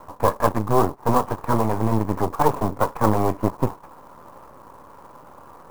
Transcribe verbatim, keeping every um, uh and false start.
but as a group. So not just coming as an individual patient, but coming with your